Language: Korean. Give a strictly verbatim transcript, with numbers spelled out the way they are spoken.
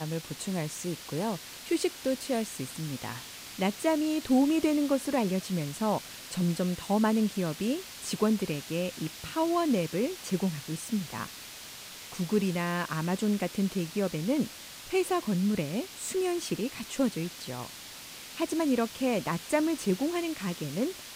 을 보충할 수 있고요. 휴식도 취할 수 있습니다. 낮잠이 도움이 되는 것으로 알려지면서 점점 더 많은 기업이 직원들에게 이 파워냅을 제공하고 있습니다. 구글이나 아마존 같은 대기업에는 회사 건물에 수면실이 갖추어져 있죠. 하지만 이렇게 낮잠을 제공하는 가게는